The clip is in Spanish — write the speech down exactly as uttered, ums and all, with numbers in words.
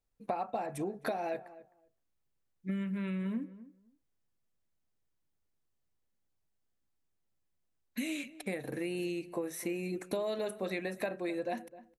Papa, yuca. Ujú. Qué rico, sí. Todos los posibles carbohidratos.